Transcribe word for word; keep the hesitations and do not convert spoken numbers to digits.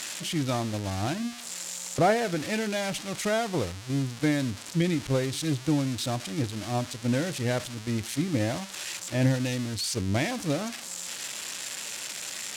She's on the line. But I have an international traveler who's been many places doing something as an entrepreneur. She happens to be female, and her name is Samantha.